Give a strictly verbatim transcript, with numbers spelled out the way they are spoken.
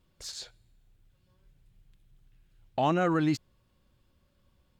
Honor release